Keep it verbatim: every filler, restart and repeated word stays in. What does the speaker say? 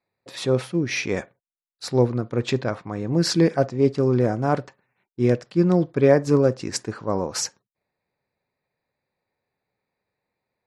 все сущее», словно прочитав мои мысли, ответил Леонард и откинул прядь золотистых волос.